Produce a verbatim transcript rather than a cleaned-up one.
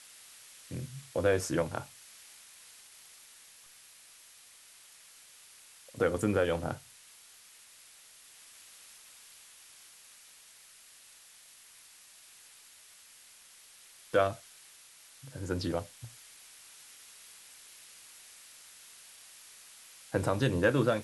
嗯，我在使用它，对，我正在用它。对啊，很神奇吧？很常见，你在路上